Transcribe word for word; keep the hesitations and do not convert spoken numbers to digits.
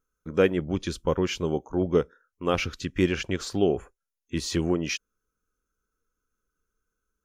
когда-нибудь из порочного круга наших теперешних слов, из всего ничтожного.